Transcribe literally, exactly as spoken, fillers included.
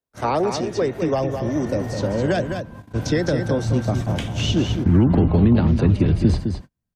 长期为地方服务的责任，我觉得都是一个好事。如果国民党整体的支持